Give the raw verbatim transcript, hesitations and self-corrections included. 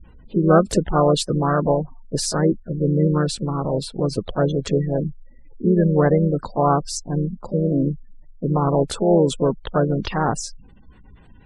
He loved to polish the marble. The sight of the numerous models was a pleasure to him. Even wetting the cloths and cleaning the model tools were pleasant tasks.